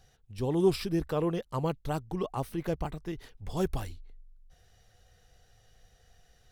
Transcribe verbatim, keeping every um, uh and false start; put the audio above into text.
জলদস্যুদের কারণে আমার ট্রাকগুলো আফ্রিকায় পাঠাতে ভয় পাই।